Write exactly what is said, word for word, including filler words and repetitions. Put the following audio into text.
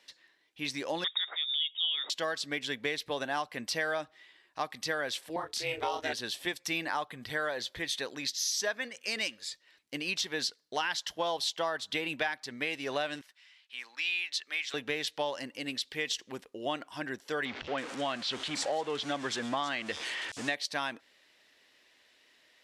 He's the only starts in Major League Baseball than Alcantara. Alcantara has fourteen, Valdez has fifteen. Alcantara has pitched at least seven innings in each of his last twelve starts dating back to May the eleventh. He leads Major League Baseball in innings pitched with one hundred thirty point one. So keep all those numbers in mind the next time.